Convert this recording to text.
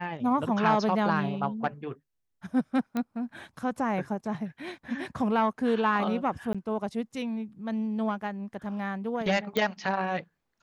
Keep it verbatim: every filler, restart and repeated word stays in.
เนาะของเราลูกค้าชอบเป็นแนวนี้ ไลน์มาวันหยุด เข้าใจเข้าใจของเราคือไลน์นี้แบบเออส่วนตัวกับชีวิตจริงมันนัวกันกับทำงานด้วยแย่งแย่งใช่